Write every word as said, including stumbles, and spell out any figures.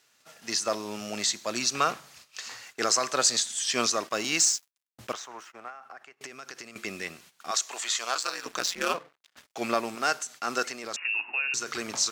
des del municipalisme i les altres institucions del país per solucionar aquest tema que tenim pendent. Els professionals de l'educació, com l'alumnat, han de tenir les de climatització